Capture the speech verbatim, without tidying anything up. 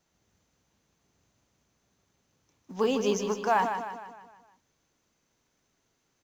выйди из вк